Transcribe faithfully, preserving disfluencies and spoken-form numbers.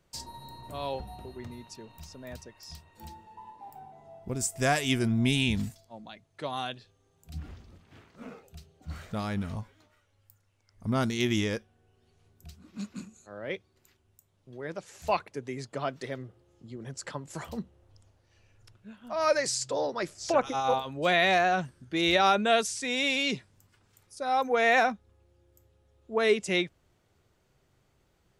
Oh, but we need to. Semantics. What does that even mean? Oh my god. No, I know. I'm not an idiot. Alright. Where the fuck did these goddamn units come from? Oh, they stole my fucking... Somewhere beyond the sea. Somewhere. Waiting.